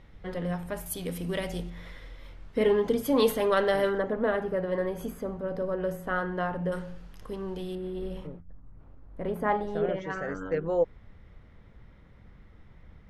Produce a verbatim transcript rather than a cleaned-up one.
le dà fastidio, figurati per un nutrizionista, in quanto è una problematica dove non esiste un protocollo standard, quindi Se no risalire ci sareste a... voi.